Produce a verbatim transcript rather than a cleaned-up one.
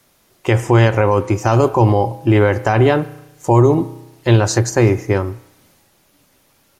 Que fue rebautizado como Libertarian Forum en la sexta edición.